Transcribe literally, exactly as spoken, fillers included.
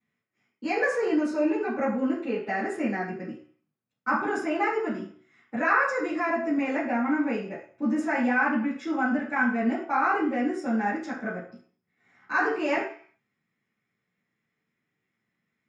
என்ன செய்யணும் சொல்லுங்க பிரபுன்னு கேட்டாரு சேனாதிபதி. அப்புறம் சேனாதிபதி, ராஜ விகாரத்து மேல கவனம் வைங்க, புதுசா யாரு பிக்ஷு வந்திருக்காங்கன்னு பாருங்கன்னு சொன்னாரு சக்கரவர்த்தி. அதுக்கு